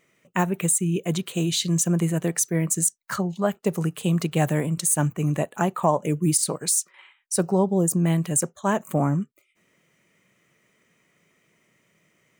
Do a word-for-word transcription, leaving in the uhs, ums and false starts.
advocacy, education, some of these other experiences collectively came together into something that I call a resource. So Global is meant as a platform